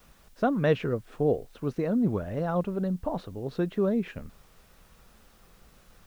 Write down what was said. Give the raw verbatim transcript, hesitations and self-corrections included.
Some measure of force was the only way out of an impossible situation.